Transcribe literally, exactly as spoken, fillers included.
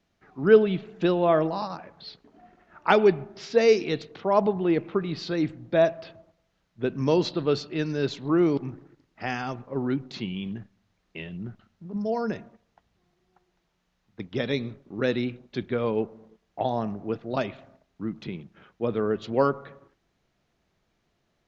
really fill our lives? I would say it's probably a pretty safe bet that most of us in this room have a routine in the morning. The getting ready to go on with life routine. Whether it's work,